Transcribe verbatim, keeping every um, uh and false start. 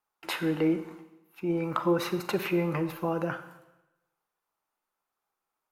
literally feeding horses to feeding his father.